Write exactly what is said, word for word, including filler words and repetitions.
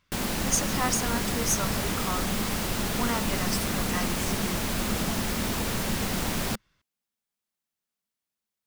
مثل ترس من توی ساحل کارون، اونم یه دستور غریزیه.